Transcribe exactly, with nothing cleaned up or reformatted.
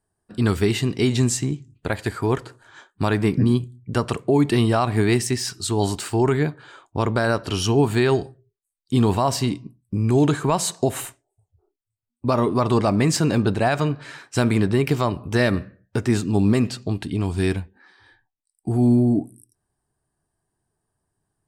Innovation Agency, prachtig woord. Maar ik denk niet dat er ooit een jaar geweest is, zoals het vorige, waarbij dat er zoveel innovatie nodig was, of waardoor dat mensen en bedrijven zijn beginnen denken van, damn, het is het moment om te innoveren. Hoe...